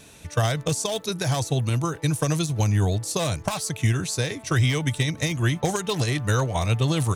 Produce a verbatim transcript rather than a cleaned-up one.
tribe assaulted the household member in front of his one-year-old son. Prosecutors say Trujillo became angry over a delayed marijuana delivery.